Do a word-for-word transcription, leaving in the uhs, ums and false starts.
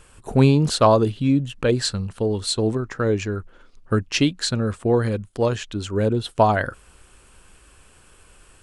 The queen saw the huge basin full of silver treasure. Her cheeks and her forehead flushed as red as fire.